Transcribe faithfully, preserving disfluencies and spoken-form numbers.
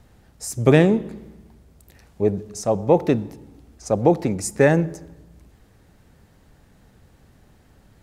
spring with supported supporting stand